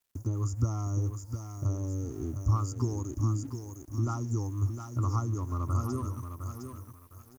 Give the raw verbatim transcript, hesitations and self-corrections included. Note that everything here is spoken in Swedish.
Det var där eh, på hans gård i Lajon, eller Hajon eller vad